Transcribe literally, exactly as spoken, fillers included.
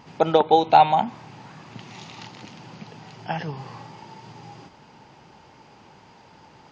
pendopo utama. Aduh.